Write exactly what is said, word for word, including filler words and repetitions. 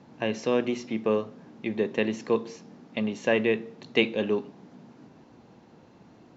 I saw these people with the telescopes and decided to take a look.